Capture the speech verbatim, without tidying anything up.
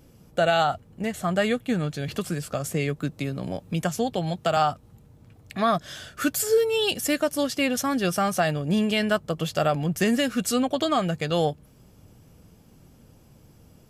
たら、ね、三大欲求のうちの一つですから、性欲っていうのも満たそうと思ったら、まあ、普通に生活をしているさんじゅうさんさいの人間だったとしたら、もう全然普通のことなんだけど、